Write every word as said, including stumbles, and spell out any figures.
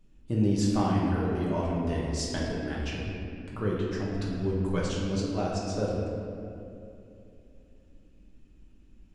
In these fine early autumn days spent at Matcham, the great Trumpleton Wood question was at last settled.